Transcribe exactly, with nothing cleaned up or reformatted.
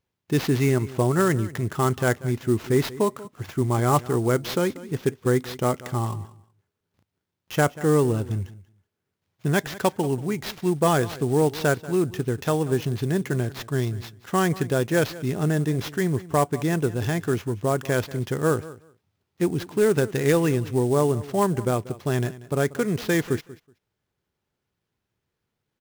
This is E M Foner, and you can contact me through Facebook or through my author website, if it breaks dot com. Chapter eleven. The next couple of weeks flew by as the world sat glued to their televisions and internet screens, trying to digest the unending stream of propaganda the hankers were broadcasting to Earth. It was clear that the aliens were well informed about the planet, but I couldn't say for sure.